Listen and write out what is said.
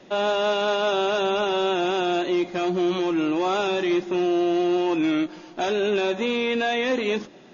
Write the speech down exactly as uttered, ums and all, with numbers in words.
أولئك هم الوارثون الذين يرثون